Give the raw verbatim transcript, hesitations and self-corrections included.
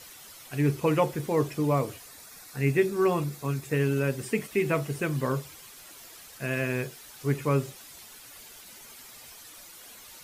and he was pulled up before two out. And he didn't run until uh, the sixteenth of December, uh, which was